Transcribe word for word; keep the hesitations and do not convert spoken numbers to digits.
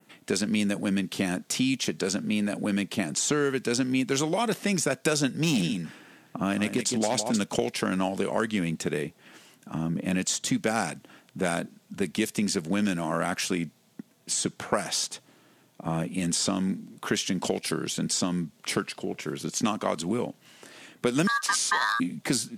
It doesn't mean that women can't teach. It doesn't mean that women can't serve. It doesn't mean, there's a lot of things that doesn't mean. Uh, and uh, it gets, it gets lost, lost in the culture and all the arguing today. Um, and it's too bad that the giftings of women are actually suppressed uh, in some Christian cultures and some church cultures. It's not God's will. But let me just, because